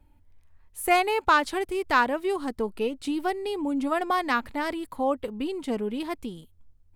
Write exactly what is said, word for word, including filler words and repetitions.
સેને પાછળથી તારવ્યું હતું કે જીવનની મૂંઝવણમાં નાખનારી ખોટ બિનજરૂરી હતી.